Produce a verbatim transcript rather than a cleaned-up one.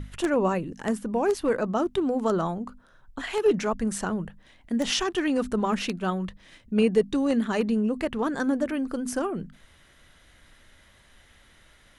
After a while, as the boys were about to move along, a heavy dropping sound and the shuddering of the marshy ground made the two in hiding look at one another in concern.